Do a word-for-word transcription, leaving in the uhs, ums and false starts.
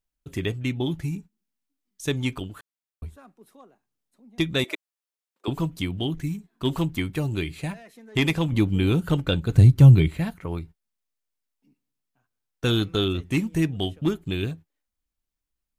thì đem đi bố thí, xem như cũng rồi. Trước đây cũng không chịu bố thí, cũng không chịu cho người khác. Hiện nay không dùng nữa, không cần có thể cho người khác rồi. Từ từ tiến thêm một bước nữa,